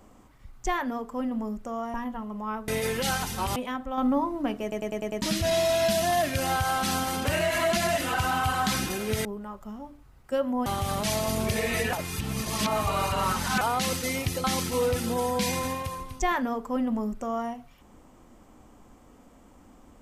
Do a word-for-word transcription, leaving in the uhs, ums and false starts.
cha nó khôi nó mừng tôi ai rằng là mọi người áp lo nón mày cái phụ nó có cơ môi cha nó khôi nó mừng tôi